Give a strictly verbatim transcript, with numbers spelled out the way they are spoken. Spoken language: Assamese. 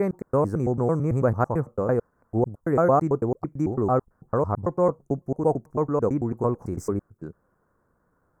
আৰু